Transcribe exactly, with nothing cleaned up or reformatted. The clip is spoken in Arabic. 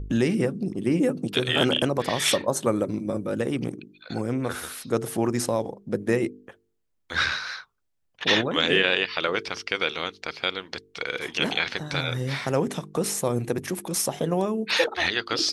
ليه يا ابني ليه يا ابني كده؟ انا انا يعني بتعصب اصلا لما بلاقي م- مهمة في جاد فور دي صعبة، بتضايق. والله ما هي ليه؟ هي حلاوتها في كده، اللي هو انت فعلا بت يعني لا، عارف انت. هي حلاوتها القصة، انت بتشوف قصة حلوة ما وبتلعب. هي قصة